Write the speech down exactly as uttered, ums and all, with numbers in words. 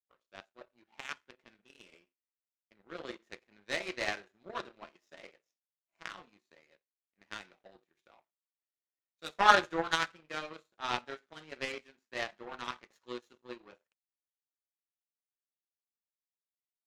That's what you have to convey. And really, to convey that is more than what you say. It's how you say it and how you hold yourself. So as far as door knocking goes, uh, there's plenty of agents that door knock exclusively with